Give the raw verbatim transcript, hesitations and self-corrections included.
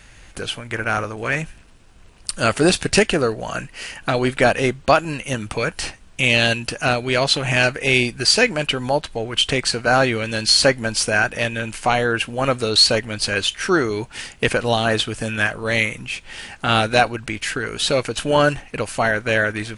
This one, get it out of the way. Uh, for this particular one, uh, we've got a button input, and uh, we also have a the segmenter multiple, which takes a value and then segments that and then fires one of those segments as true if it lies within that range. Uh, that would be true. So if it's one, it'll fire there. These